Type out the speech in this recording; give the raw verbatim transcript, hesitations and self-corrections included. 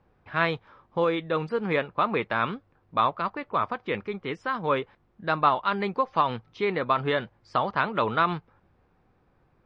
hai. Hội đồng dân huyện khóa mười tám báo cáo kết quả phát triển kinh tế xã hội, đảm bảo an ninh quốc phòng trên địa bàn huyện sáu tháng đầu năm.